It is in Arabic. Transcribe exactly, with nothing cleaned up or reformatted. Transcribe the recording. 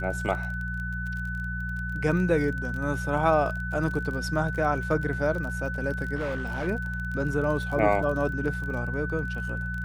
انا اسمعها. جامده جدا. انا الصراحه انا كنت بسمعها كده على الفجر فعلا على الساعه تلاتة كده ولا حاجه، بنزل انا واصحابي اه بقى ونقعد نلف بالعربيه وكده ونشغلها.